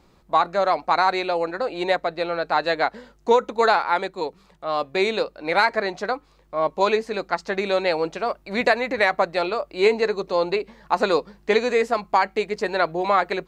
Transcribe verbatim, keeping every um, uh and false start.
భార్గవరావు పరారీలో ఉండడం, ఈ నేపథ్యంలోనే తాజాగా కోర్టు కూడా ఆమెకు బెయిల్ నిరాకరించడం, పోలీసులు కస్టడీలోనే ఉంచడం, వీటన్నిటి నేపథ్యంలో ఏం జరుగుతోంది, అసలు తెలుగుదేశం పార్టీకి చెందిన భూమా అఖిల